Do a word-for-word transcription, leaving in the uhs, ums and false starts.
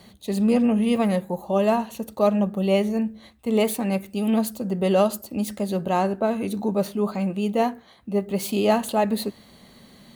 čezmerno uživanje alkohola, sladkorno bolezen, telesna neaktivnost, debelost, nizka izobrazba, izguba sluha in vida, depresija, slabi